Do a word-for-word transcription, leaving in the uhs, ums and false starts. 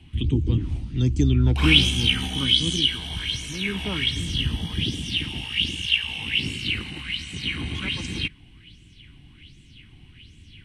что только накинули на клин. Вот, смотрите, моментально.